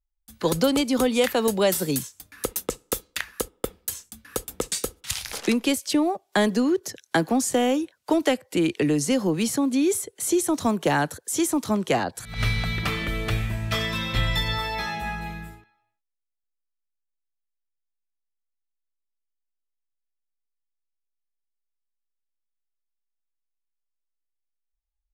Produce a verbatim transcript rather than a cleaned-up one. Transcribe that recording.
pour donner du relief à vos boiseries. Une question, un doute, un conseil? Contactez le zéro huit cent dix, six cent trente-quatre, six cent trente-quatre.